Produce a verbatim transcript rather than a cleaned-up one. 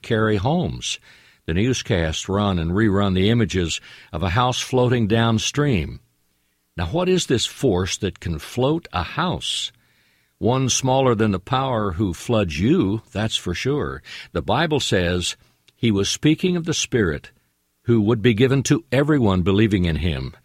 Carrie Holmes. The newscasts run and rerun the images of a house floating downstream. Now, what is this force that can float a house? One smaller than the power who floods you, that's for sure. The Bible says he was speaking of the Spirit who would be given to everyone believing in him.